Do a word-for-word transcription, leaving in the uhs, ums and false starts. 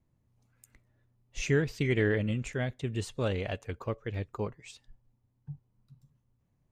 Shure Theatre and Interactive Display at their corporate headquarters.